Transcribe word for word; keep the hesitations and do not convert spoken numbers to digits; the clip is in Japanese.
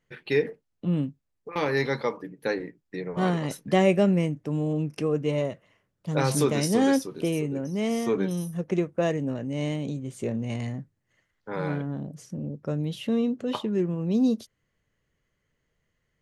エフケー うん。は映画館で見たいっていうのはありまはい。すね。大画面とも音響で楽あ、しみたいそうです、そうです、そうです、なっていうそうです。のね。そうです。うん。迫力あるのはね、いいですよね。はい。はい。そうか、ミッションインポッシブルも見に行き